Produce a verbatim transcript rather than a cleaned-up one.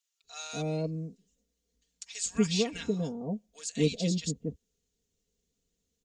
Um, his rationale, his rationale was ages, was ages just... just